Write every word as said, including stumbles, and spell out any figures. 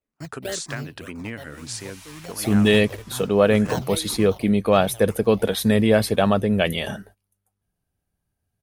Zundeek zoruaren konposizio kimikoa aztertzeko tresneria zeramaten gainean.